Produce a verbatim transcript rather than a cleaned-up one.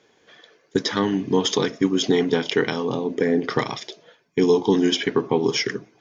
The town most likely was named after L. L. Bancroft, a local newspaper publisher.